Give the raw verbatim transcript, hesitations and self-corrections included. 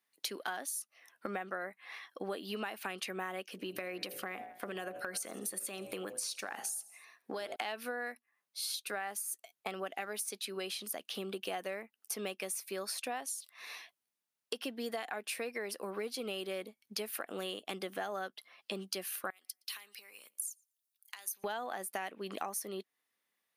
to us. Remember, what you might find traumatic could be very different from another person. It's the same thing with stress. Whatever stress and whatever situations that came together to make us feel stressed, it could be that our triggers originated differently and developed in different time periods, as well as that we also need